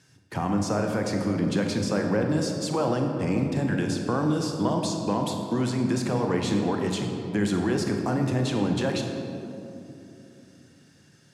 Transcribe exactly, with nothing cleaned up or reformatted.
Common side effects include injection site redness, swelling, pain, tenderness, firmness, lumps, bumps, bruising, discoloration, or itching. There's a risk of unintentional injection.